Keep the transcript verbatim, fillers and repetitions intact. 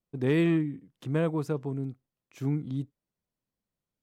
내일 기말고사 보는 중이